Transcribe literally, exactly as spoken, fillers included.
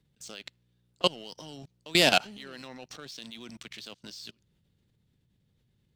It's like, oh, well, oh, oh yeah, you're a normal person. You wouldn't put yourself in this